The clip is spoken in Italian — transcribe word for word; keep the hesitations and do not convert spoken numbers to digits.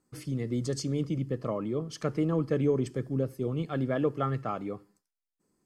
fine dei giacimenti di petrolio scatena ulteriori speculazioni a livello planetario.